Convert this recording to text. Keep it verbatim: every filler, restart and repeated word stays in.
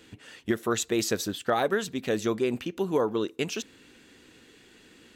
your first base of subscribers, because you'll gain people who are really interested